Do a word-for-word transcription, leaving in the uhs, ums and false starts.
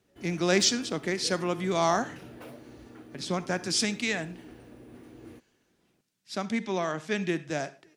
In Galatians, okay, several of you are. I just want that to sink in. Some people are offended that